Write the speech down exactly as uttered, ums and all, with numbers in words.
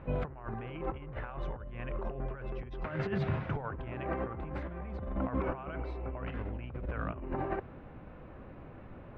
From our made in-house organic cold-pressed juice cleanses to organic protein smoothies, our products are in a league of their own.